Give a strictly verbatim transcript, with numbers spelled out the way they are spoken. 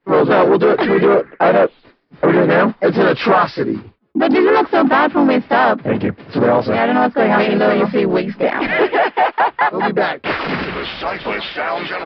Close out. We'll do it. Can we do it? I don't. Are we doing it now? It's an atrocity. But doesn't look so bad from waist up. Thank you. So yeah, I don't know what's going on. Even though you say waist down. We'll be back.